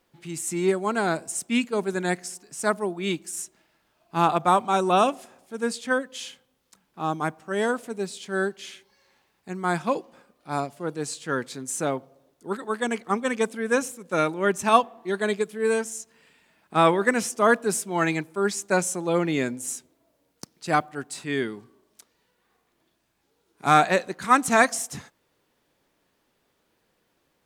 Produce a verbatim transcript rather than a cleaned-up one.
P C. I want to speak over the next several weeks uh, about my love for this church, uh, my prayer for this church, and my hope uh, for this church. And so we're, we're gonna, I'm going to get through this with the Lord's help. You're going to get through this. Uh, we're going to start this morning in First Thessalonians chapter two. Uh, the context